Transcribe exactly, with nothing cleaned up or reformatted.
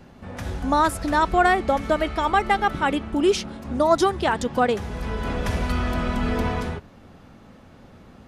Mask না পরায় দমদমের কামারডাঙ্গা ফাঁড়ির পুলিশ নজনকে আটক করে।